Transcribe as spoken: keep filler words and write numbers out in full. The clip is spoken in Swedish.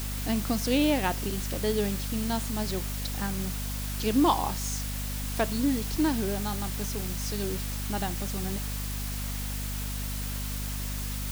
en konstruerad ilska. Det är ju en kvinna som har gjort en grimas för att likna hur en annan person ser ut när den personen